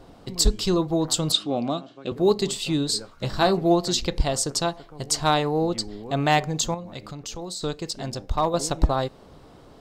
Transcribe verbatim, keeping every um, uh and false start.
a two kilovolt transformer, a voltage fuse, a high voltage capacitor, a diode, a magnetron, a control circuit and a power supply.